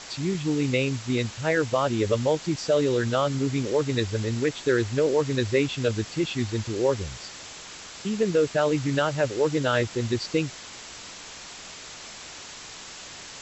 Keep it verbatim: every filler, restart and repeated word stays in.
usually names the entire body of a multicellular non-moving organism in which there is no organization of the tissues into organs. Even though thalli do not have organized and distinct